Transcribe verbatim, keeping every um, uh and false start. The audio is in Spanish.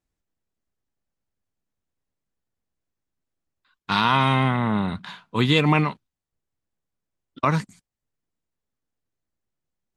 Ah, oye, hermano, ahora